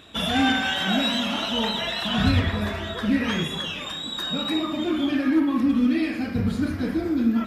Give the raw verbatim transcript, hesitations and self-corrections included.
باقي ما قلت لكم انا اليوم موجود هنا خاطر باش نختتم